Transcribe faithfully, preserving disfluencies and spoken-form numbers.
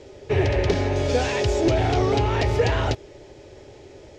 That's where I found